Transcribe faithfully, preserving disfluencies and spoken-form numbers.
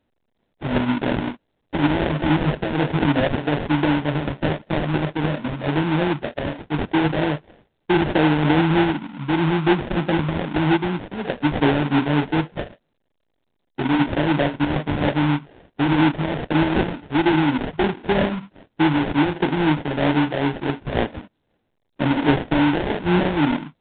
And um, I don't know if you know, but that's the young guy that came after that. And I didn't know that. It's still there. He would say, well, didn't he, didn't he do something about it? And he didn't say that. He said, I'll be very good at that. He didn't say that. He didn't, he didn't pass the money. He didn't speak to him. He just looked at me and said, every day's with heaven. And it was from that moment